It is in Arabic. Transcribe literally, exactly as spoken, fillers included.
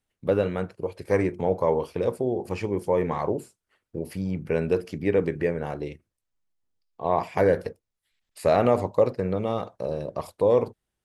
بدل ما انت تروح تكريت موقع وخلافه، فشوبيفاي معروف وفي براندات كبيره بتبيع من عليه. اه حاجه كده. فانا فكرت ان انا آه، اختار